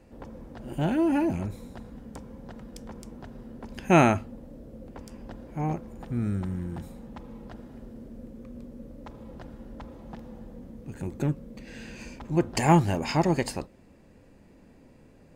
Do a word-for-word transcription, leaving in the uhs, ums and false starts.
Oh, hang on. Huh. Oh, hmm. Look, I'm going to go down there, but how do I get to that?